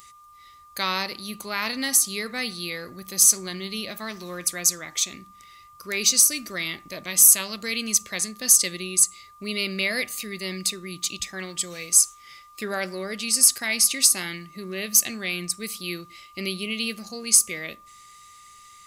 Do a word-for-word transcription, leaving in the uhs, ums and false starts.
God, you gladden us year by year with the solemnity of our Lord's resurrection. Graciously grant that by celebrating these present festivities, we may merit through them to reach eternal joys. Through our Lord Jesus Christ, your Son, who lives and reigns with you in the unity of the Holy Spirit,